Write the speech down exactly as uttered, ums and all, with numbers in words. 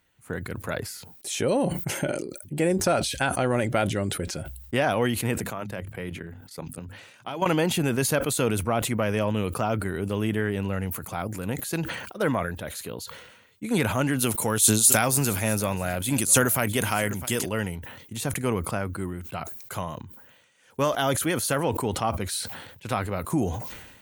for a good price. Sure. Get in touch at Ironic Badger on Twitter. Yeah, or you can hit the contact page or something. I want to mention that this episode is brought to you by the all-new Cloud Guru, the leader in learning for cloud, Linux, and other modern tech skills. You can get hundreds of courses, thousands of hands-on labs. You can get certified, get hired, and get learning. You just have to go to a cloud guru dot com. Well, Alex, we have several cool topics to talk about. Cool.